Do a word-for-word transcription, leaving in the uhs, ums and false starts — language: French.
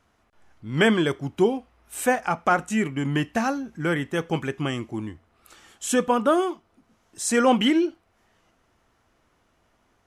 Même les couteaux, faits à partir de métal, leur étaient complètement inconnus. Cependant, selon Bill,